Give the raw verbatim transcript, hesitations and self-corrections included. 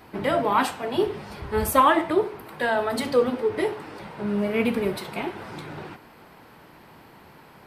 Wash பண்ணி சால்ட்டும் மஞ்சள் தூளும் போட்டு ரெடி பண்ணி வச்சிருக்கேன்.